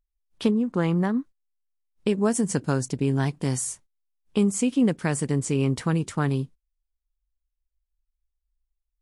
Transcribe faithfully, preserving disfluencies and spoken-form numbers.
Can you blame them? It wasn't supposed to be like this. In seeking the presidency in twenty twenty,